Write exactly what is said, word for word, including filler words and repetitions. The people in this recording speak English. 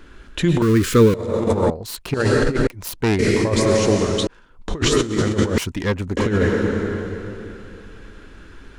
Two burly fellows in overalls, carrying pick and spade across their shoulders, pushed through the underbrush at the edge of the clearing.